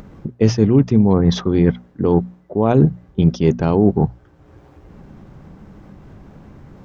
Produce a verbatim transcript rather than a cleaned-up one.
Es el último en subir, lo cual inquieta a Hugo.